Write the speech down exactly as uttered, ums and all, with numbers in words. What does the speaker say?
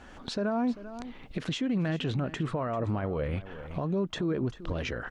said I. "If the shooting match is not too far out of my way, I'll go to it with pleasure."